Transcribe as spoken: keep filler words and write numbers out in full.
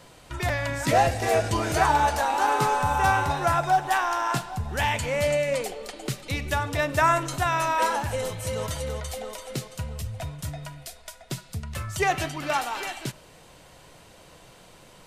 Siete pulgadas, rabada, reggae y también danza. Siete pulgadas.